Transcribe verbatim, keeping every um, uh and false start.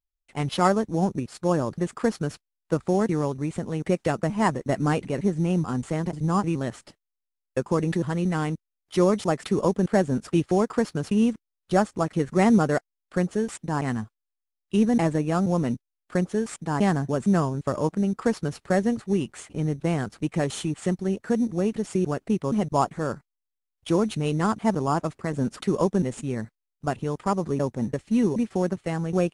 And Charlotte won't be spoiled this Christmas. The four-year-old recently picked up a habit that might get his name on Santa's naughty list. According to Honey nine, George likes to open presents before Christmas Eve, just like his grandmother, Princess Diana. Even as a young woman, Princess Diana was known for opening Christmas presents weeks in advance because she simply couldn't wait to see what people had bought her. George may not have a lot of presents to open this year, but he'll probably open a few before the family wake.